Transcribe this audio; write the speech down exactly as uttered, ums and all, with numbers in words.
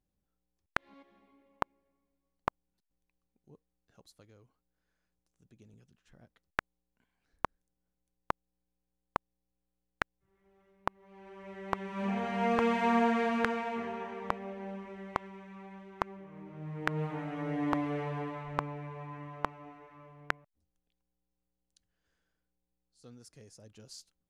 Whoop, it helps if I go to the beginning of the track. So in this case, I just